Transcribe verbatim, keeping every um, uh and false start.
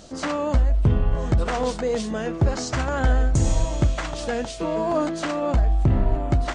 Darauf eben ein Festhalten. Dein Foto